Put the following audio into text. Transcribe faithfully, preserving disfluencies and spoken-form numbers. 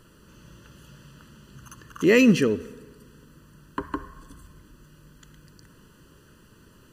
The angel